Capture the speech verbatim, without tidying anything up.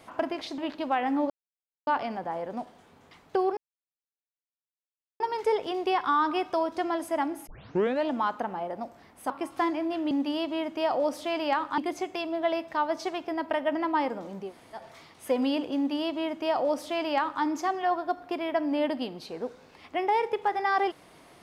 അപ്രതീക്ഷിത വിധിക്ക് വഴങ്ങുക എന്നതായിരുന്നു. ടൂർണമെന്റിൽ ഇന്ത്യ ആകെ തോറ്റ മത്സരം മാത്രമായിരുന്നു. പാകിസ്ഥാൻ എന്നീ ഇന്ത്യയെ വീഴ്ത്തിയ ഓസ്ട്രേലിയ മികച്ച ടീമുകളെ കവച്ചു വെക്കുന്ന പ്രകടനമായിരുന്നു ഇന്ത്യയുടെ. സെമിയിൽ ഇന്ത്യയെ വീഴ്ത്തിയ ഓസ്ട്രേലിയ അഞ്ചാം ലോകകപ്പ് കിരീടം നേടുകയും ചെയ്തു. രണ്ടായിരത്തി പതിനാറിൽ